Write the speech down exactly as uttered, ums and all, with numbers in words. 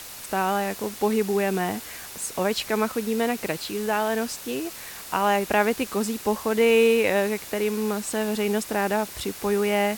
stále jako pohybujeme. S ovečkama chodíme na kratší vzdálenosti, ale právě ty kozí pochody, ke kterým se veřejnost ráda připojuje,